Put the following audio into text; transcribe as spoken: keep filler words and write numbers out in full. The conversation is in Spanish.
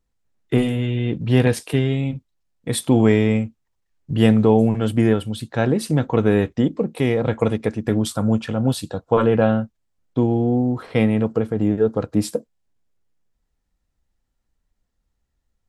Eh, vieras que estuve viendo unos videos musicales y me acordé de ti porque recordé que a ti te gusta mucho la música. ¿Cuál era tu género preferido, tu artista?